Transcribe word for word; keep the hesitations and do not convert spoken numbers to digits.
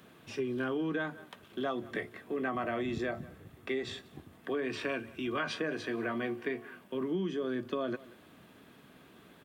Se inaugura la U T E C, una maravilla que es, puede ser y va a ser seguramente orgullo de todas las